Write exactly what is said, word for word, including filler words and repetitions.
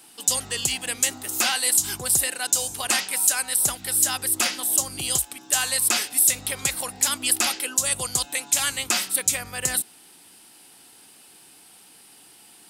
donde libremente sales, o encerrado para que sanes, aunque sabes que no son ni hospitales. Dicen que mejor cambies pa' que luego no te encanen. Sé que merezco